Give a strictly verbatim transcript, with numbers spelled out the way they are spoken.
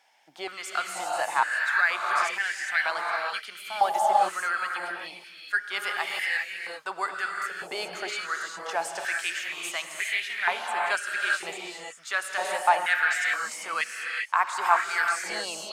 forgiveness of sins that happens, right? Which is kind of like talking about, like, you can fall into sin over and over, but you can be forgiven. I think the, the word, the, the big Christian word is like justification and sanctification, right? So justification is just as if I never sinned. So it's actually how we are seen